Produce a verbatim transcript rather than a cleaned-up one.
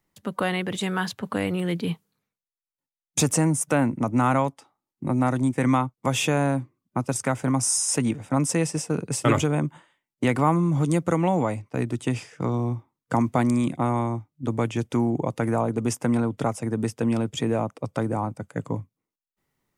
spokojený, protože má spokojený lidi. Přece jen jste nadnárod, nadnárodní firma. Vaše mateřská firma sedí ve Francii, jestli se jestli dobře vím. Jak vám hodně promlouvají tady do těch uh, kampaní a do budžetů a tak dále, kde byste měli utrácet, kde byste měli přidat a tak dále, tak jako...